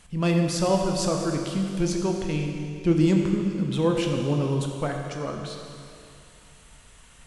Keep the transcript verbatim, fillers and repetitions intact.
He might himself have suffered acute physical pain through the imprudent absorption of one of those quack drugs.